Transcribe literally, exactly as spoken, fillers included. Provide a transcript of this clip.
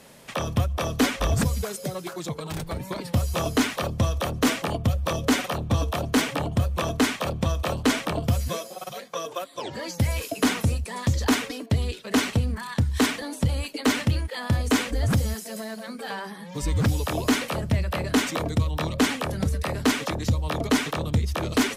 Sobe da escada, depois joga na minha cara e faz. Gostei, então fica, já tentei, pode queimar. Dancei, tentei brincar, e se eu descer, você vai aguentar. Você quer pula, pula. Eu quero pega, pega. Se eu pegar, não dura. Então não se pega. Vou te deixar maluca, eu tô na mente dela.